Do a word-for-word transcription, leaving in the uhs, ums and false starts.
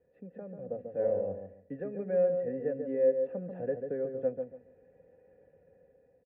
칭찬받았어요. 이 정도면 제니잔디에 참 잘했어요 도장.